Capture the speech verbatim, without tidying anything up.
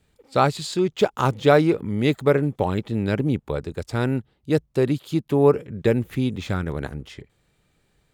ژاسہِ سۭتۍ چھےٚ اتھ جایہِ میکبرن پوینٹ نرمی پٲدٕ گژھان، یتھ تٲریخی طور ڈنفی نشانہٕ ونان چھِ ۔